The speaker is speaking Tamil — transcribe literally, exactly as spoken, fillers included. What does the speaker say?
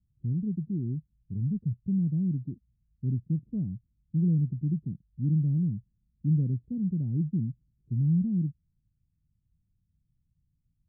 சொல்றதுக்கு ரொம்ப கஷ்டமா தான் இருக்கு. ஒரு செஃப்பா உங்களை எனக்கு பிடிக்கும். இருந்தாலும் இந்த ரெஸ்டாரண்டோட ஹைஜீன் சுமாரா இருக்கு.